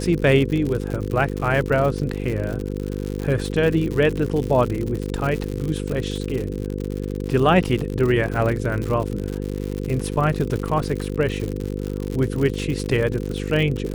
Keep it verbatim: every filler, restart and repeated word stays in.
sexy baby with her black eyebrows and hair, her sturdy red little body with tight goose-flesh skin, delighted Darya Alexandrovna, in spite of the cross expression with which she stared at the stranger.